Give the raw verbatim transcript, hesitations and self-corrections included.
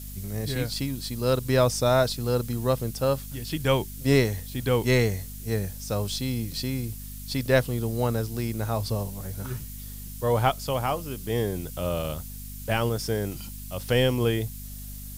Man, yeah. she she she loved to be outside. She loved to be rough and tough. Yeah, she dope. Yeah, she dope. Yeah, yeah. So she she she definitely the one that's leading the household right now. Bro, how, so how's it been uh, balancing a family